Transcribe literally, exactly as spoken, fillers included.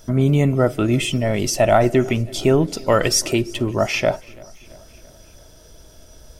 Armenian revolutionaries had either been killed or escaped to Russia.